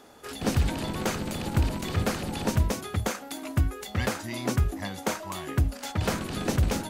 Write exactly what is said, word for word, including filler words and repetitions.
Red team has the flag.